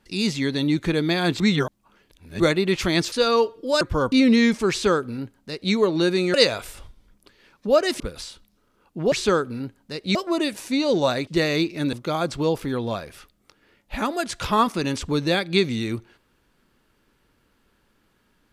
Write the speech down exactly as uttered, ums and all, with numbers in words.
easier than you could imagine. You're ready to transfer. So what purpose? You knew for certain that you were living your if. What if this? What certain that you, what would it feel like day in the God's will for your life? How much confidence would that give you